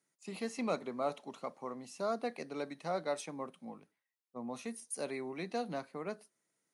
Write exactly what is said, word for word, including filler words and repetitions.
ციხესიმაგრე მართკუთხა ფორმისაა და კედლებითაა გარშემორტყმული, რომელშიც წრიული და ნახევრად